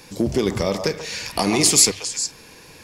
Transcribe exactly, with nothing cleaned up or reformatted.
kupili karte, a nisu se